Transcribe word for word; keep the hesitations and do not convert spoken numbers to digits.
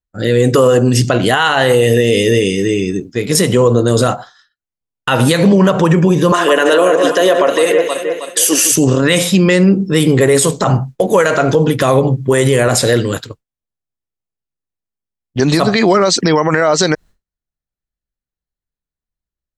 Eventos de municipalidades, de, de, de, de- de qué sé yo, ¿entendés? O sea, había como un apoyo un poquito más grande a los artistas y aparte su, su régimen de ingresos tampoco era tan complicado como puede llegar a ser el nuestro. O Yo entiendo que sea, igual, hace- de igual manera hacen